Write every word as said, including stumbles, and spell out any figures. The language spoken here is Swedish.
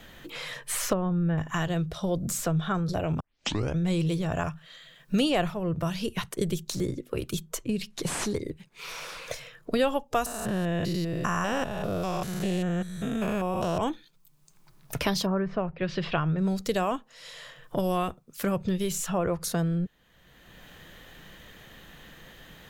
som är en podd som handlar om att möjliggöra mer hållbarhet i ditt liv och i ditt yrkesliv. Och jag hoppas att du är ja, kanske har du saker att se fram emot idag, och förhoppningsvis har du också en